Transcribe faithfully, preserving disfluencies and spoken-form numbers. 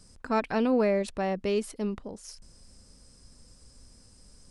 Caught unawares by a base impulse.